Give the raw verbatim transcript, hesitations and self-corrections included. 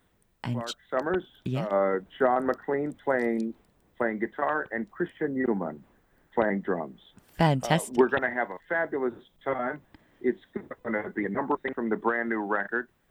And Mark Summers, yeah. uh, John McLean playing playing guitar, and Christian Newman playing drums. Fantastic. Uh, we're going to have a fabulous time. It's going to be a number of things from the brand new record.